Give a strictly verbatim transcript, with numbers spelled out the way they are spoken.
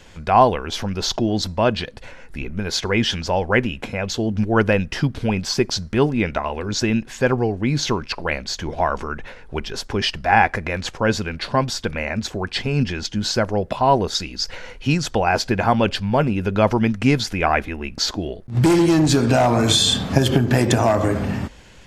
dollars from the school's budget. The administration's already canceled more than two point six billion dollars in federal research grants to Harvard, which has pushed back against President Trump's demands for changes to several policies. He's blasted how much money the government gives the Ivy League school. Billions of dollars has been paid to Harvard.